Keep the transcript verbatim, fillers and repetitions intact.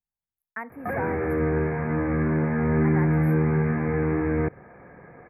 anti-Zionist and anti-Semitic.